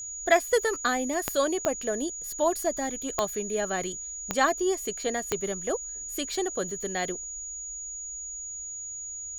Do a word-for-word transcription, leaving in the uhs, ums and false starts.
ప్రస్తుతం ఆయన సోనేపట్ లోని స్పోర్ట్స్ అథారిటీ ఆఫ్ ఇండియా వారి జాతీయ శిక్షణా శిబిరంలో శిక్షణ పొందుతున్నారు.